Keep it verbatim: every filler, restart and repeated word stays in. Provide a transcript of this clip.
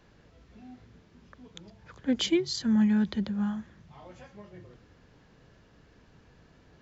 включи самолеты два